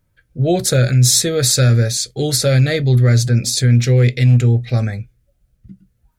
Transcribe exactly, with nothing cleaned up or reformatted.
Water and sewer service also enabled residents to enjoy indoor plumbing.